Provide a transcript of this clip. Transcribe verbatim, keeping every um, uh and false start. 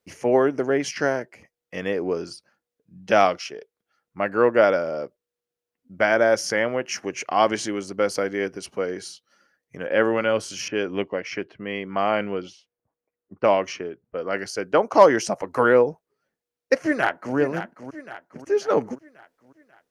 before the racetrack, and it was dog shit. My girl got a badass sandwich, which obviously was the best idea at this place. You know, everyone else's shit looked like shit to me. Mine was dog shit. But like I said, don't call yourself a grill if you're not grilling. If there's no